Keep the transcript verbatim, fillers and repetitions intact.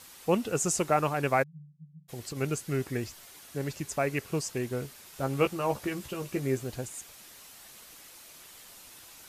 Und es ist sogar noch eine Weiterentwicklung zumindest möglich, nämlich die zwei G Plus Regel. Dann würden auch geimpfte und genesene Tests